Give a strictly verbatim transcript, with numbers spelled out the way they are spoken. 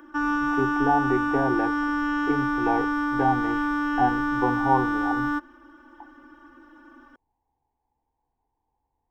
Jutlandic dialect, Insular Danish and Bornholmian.